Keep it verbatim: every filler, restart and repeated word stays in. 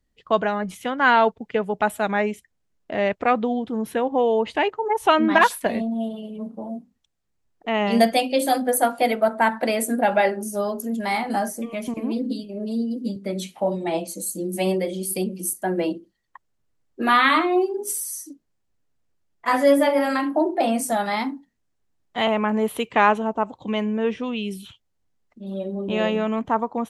de cobrar um adicional, porque eu vou passar mais é, produto no seu rosto. Aí começou a não dar Mais certo. tempo. É, Ainda tem a questão do pessoal querer botar preço no trabalho dos outros, né? Nossa, que eu acho que me uhum, irrita, me irrita de comércio, assim, venda de serviço também. Mas, às vezes a grana compensa, né? é, mas nesse caso eu já estava comendo meu juízo. E, E aí mulher. eu não estava